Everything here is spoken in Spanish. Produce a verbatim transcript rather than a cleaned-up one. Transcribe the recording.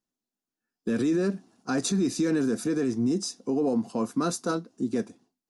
The Reader ha hecho ediciones de Friedrich Nietzsche, Hugo von Hofmannsthal y Goethe.